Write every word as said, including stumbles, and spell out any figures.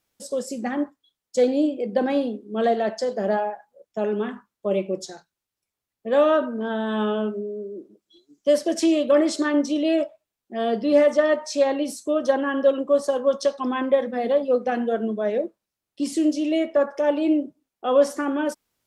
यसको सिद्धान्त चाहिँ नि एकदमै मलाई लाग्छ धरातलमा परेको छ। र त्यसपछि गणेश मानजीले दुई हजार छयालिसको जनआन्दोलनको सर्वोच्च कमान्डर भएर योगदान गर्नुभयो। किशुनजीले तत्कालीन अवस्थामा